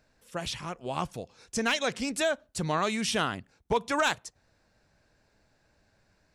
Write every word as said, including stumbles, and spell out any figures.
Fresh hot waffle. Tonight La Quinta, tomorrow you shine. Book direct.